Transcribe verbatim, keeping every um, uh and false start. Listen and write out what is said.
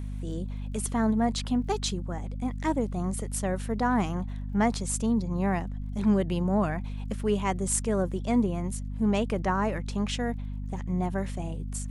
is found much Campeche wood and other things that serve for dyeing, much esteemed in Europe, and would be more if we had the skill of the Indians, who make a dye or tincture that never fades.